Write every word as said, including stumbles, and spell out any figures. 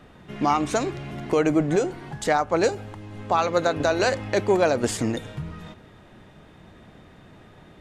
మాంసం, కోడిగుడ్లు, చేపలు, పాల పదార్థాల్లో ఎక్కువగా లభిస్తుంది.